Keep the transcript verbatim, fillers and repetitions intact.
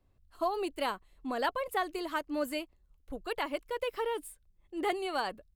हो मित्रा, मला पण चालतील हातमोजे. फुकट आहेत का ते खरंच? धन्यवाद!